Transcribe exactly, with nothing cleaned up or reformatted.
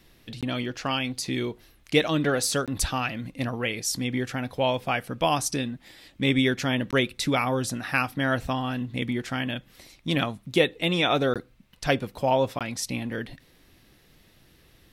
You know, you're trying to get under a certain time in a race. Maybe you're trying to qualify for Boston. Maybe you're trying to break two hours in the half marathon. Maybe you're trying to, you know, get any other type of qualifying standard.